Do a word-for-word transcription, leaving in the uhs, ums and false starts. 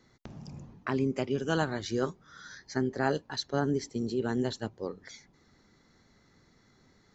A l'interior de la regió central es poden distingir bandes de pols.